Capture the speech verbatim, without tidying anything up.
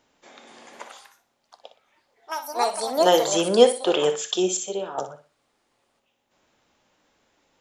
найди мне турецкие сериалы